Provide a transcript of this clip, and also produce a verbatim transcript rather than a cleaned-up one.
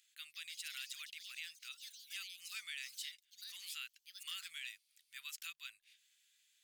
कंपनीच्या राजवटीपर्यंत या कुंभमेळ्यांचे कंसात माघमेळे व्यवस्थापन